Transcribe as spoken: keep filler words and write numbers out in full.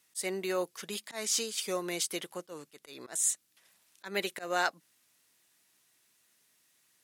占領を繰り返し表明していることを受けています。アメリカは